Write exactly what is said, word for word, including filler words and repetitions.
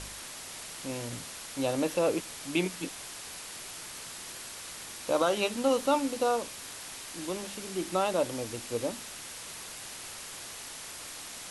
Hmm. Yani mesela üç, bin, ya ben yerinde olsam bir daha bunu bir şekilde ikna ederdim evdekileri.